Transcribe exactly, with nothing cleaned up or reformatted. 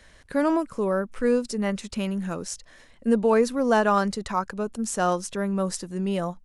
Colonel McClure proved an entertaining host, and the boys were led on to talk about themselves during most of the meal.